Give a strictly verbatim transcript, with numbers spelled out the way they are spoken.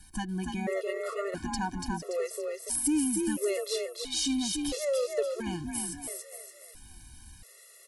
suddenly getting clear at the top of his voice, sees the witch. She has killed the prince.